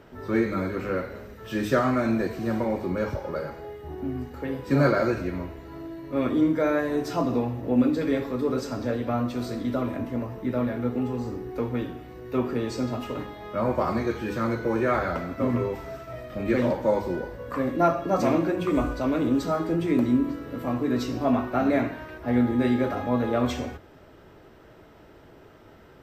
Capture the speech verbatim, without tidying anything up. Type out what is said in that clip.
所以呢，就是纸箱呢，你得提前帮我准备好了呀。嗯，可以。现在来得及吗？嗯，应该差不多。我们这边合作的厂家一般就是一到两天嘛，一到两个工作日都会都可以生产出来。然后把那个纸箱的报价呀，你到时候统计好告诉我。可以，那那咱们根据嘛，咱们临仓根据您反馈的情况嘛，单量还有您的一个打包的要求。